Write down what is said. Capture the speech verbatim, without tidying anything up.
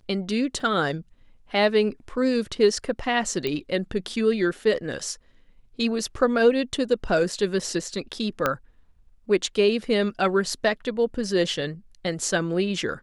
In due time, having proved his capacity and peculiar fitness, he was promoted to the post of assistant keeper, which gave him a respectable position and some leisure.